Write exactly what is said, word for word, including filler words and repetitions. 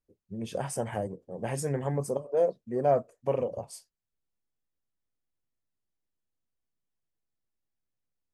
مش احسن حاجه. بحس ان محمد صلاح ده بيلعب بره احسن.